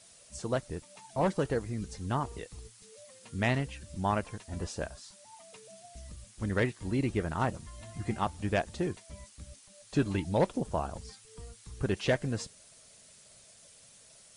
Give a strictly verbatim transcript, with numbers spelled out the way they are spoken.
Select it, or select everything that's not it. Manage, monitor, and assess. When you're ready to delete a given item, you can opt to do that too. To delete multiple files, put a check in the